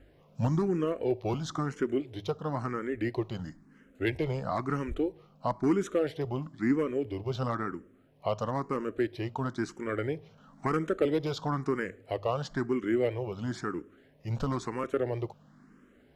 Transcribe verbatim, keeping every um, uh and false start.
ముందు ఉన్న ఓ police constable ద్విచక్ర వాహనాన్ని ఢీకొట్టింది. వెంటనే ఆగ్రహంతో ఆ పోలీస్ కానిస్టేబుల్ రీవాను దుర్భశలాడాడు. ఆ తర్వాత ఆమెపై చేయి కూడా చేసుకున్నాడని వారంతా కలుగజేసుకోవడంతోనే ఆ కానిస్టేబుల్ రీవాను వదిలేశాడు. ఇంతలో సమాచారం అందుకు